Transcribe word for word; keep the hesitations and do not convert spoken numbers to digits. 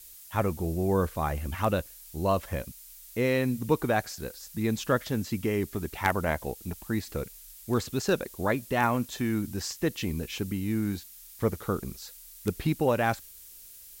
how to glorify him, how to love him. In the book of Exodus, the instructions he gave for the tabernacle and the priesthood were specific, right down to the stitching that should be used for the curtains. The people had asked,